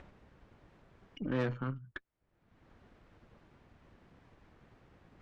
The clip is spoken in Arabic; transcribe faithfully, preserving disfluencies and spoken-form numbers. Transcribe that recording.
ايه فاهم.